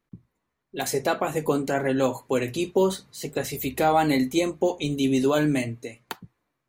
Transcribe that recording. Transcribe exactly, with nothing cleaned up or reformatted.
Las etapas de contrarreloj por equipos se clasificaban el tiempo individualmente.